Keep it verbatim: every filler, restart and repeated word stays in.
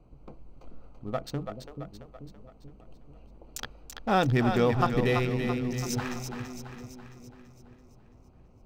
We're back soon. And here we go. Happy days.